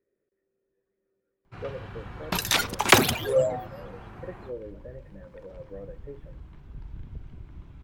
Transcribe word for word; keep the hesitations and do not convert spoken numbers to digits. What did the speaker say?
particularly Benny Commander while rotation.